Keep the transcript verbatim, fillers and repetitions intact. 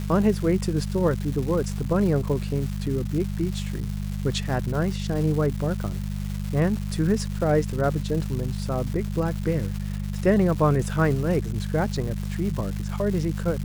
On his way to the store through the woods, the bunny uncle came to a big beech tree, which had nice shiny white bark on it, and to his surprise the rabbit gentleman saw a big black bear standing up on his hind legs and scratching at the tree bark as hard as he could.